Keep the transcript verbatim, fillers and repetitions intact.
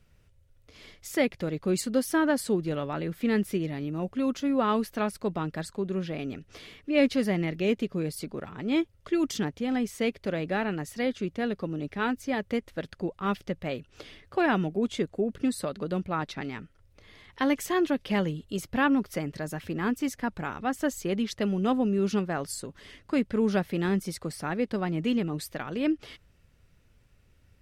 Sektori koji su do sada sudjelovali u financiranjima uključuju Australsko bankarsko udruženje, Vijeće za energetiku i osiguranje, ključna tijela iz sektora igara na sreću i telekomunikacija te tvrtku Afterpay, koja omogućuje kupnju s odgodom plaćanja. Alexandra Kelly iz Pravnog centra za financijska prava sa sjedištem u Novom Južnom Velsu, koji pruža financijsko savjetovanje diljem Australije,